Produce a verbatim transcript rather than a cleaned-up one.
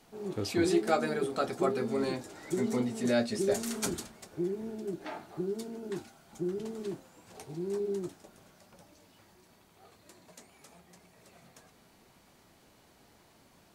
Și eu zic că avem rezultate foarte bune în condițiile acestea.